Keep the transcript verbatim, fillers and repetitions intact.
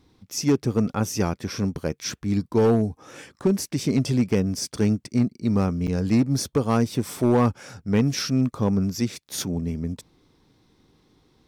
asiatischen Brettspiel Go. Künstliche Intelligenz dringt in immer mehr Lebensbereiche vor. Menschen kommen sich zunehmend